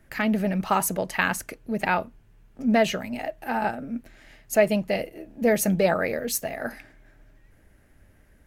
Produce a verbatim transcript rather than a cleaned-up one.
kind of an impossible task without measuring it. Um, so I think that there are some barriers there.